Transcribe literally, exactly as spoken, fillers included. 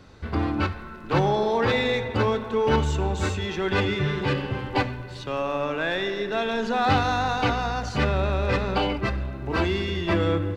Dont les coteaux sont si jolis, soleil d'Alsace.